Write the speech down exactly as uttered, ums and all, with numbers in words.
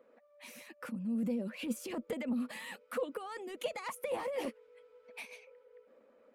この腕をへし折ってでもここを抜き出してやる。